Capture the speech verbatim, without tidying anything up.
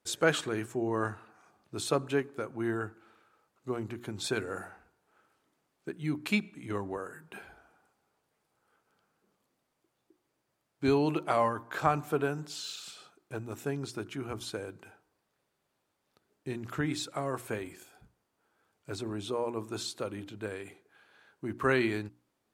especially for the subject that we're going to consider, that you keep your word. Build our confidence in the things that you have said. Increase our faith as a result of this study today. We pray in